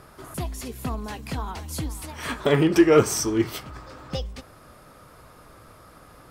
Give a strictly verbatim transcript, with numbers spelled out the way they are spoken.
Sexy from my car. I need to go to sleep.